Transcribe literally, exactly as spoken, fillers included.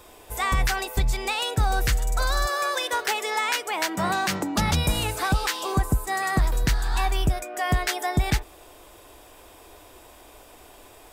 Sides only switching angles. Ooh, we go crazy like Rambo. What it is, ho, what's up? Every good girl needs a little